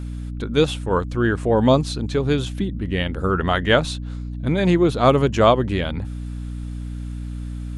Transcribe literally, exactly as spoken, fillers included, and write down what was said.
Did this for three or four months until his feet began to hurt him, I guess, and then he was out of a job again.